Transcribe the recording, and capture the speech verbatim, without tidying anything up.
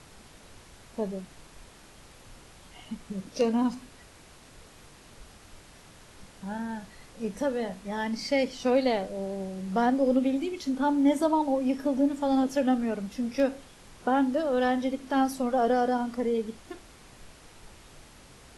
Tabii. Canım. Ha, e, tabii yani şey şöyle e, ben de onu bildiğim için tam ne zaman o yıkıldığını falan hatırlamıyorum. Çünkü ben de öğrencilikten sonra ara ara Ankara'ya gittim.